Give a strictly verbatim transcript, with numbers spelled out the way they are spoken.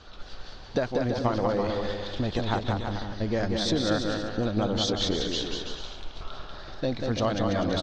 Definitely need to find a way to make it happen again sooner than another six years. Thank you for joining me on this.